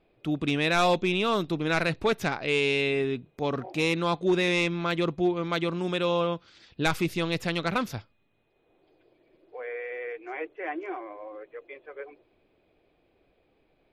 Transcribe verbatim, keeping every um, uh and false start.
tu primera opinión, tu primera respuesta, eh, ¿por qué no acude en mayor, en mayor número la afición este año a Carranza? Pues no es este año, yo pienso que es un